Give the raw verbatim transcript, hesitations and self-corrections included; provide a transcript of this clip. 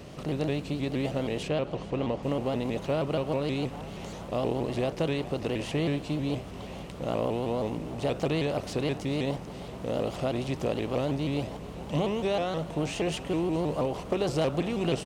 لیدلی کېږي دوی همیشه پر خپلو مخونو باندې نقاب راغوړوي او زیاتره یې په دریشیو کې وي او زیاتره یې اکثریت یې خارجي طالبان دي. موږ کوشش کوو او خپله زابلي ولس